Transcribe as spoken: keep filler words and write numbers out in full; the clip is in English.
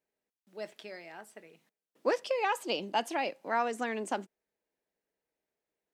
With curiosity. With curiosity. That's right. We're always learning something.